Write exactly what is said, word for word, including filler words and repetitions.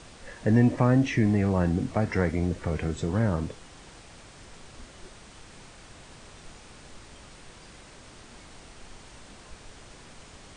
and then fine-tune the alignment by dragging the photos around.